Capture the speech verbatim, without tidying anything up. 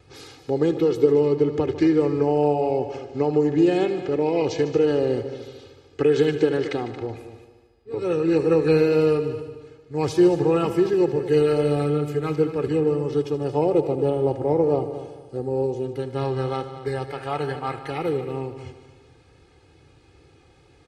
Momentos de lo, del partido no, no muy bien, pero siempre presente en el campo. Yo creo, yo creo que no ha sido un problema físico porque al final del partido lo hemos hecho mejor y también en la prórroga hemos intentado de, de atacar y de marcar. Y no,